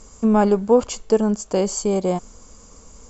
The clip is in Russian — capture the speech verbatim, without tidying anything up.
любовь четырнадцатая серия